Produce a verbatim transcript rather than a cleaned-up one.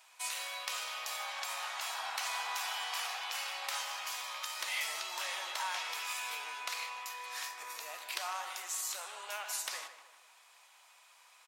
God, his son, not spent.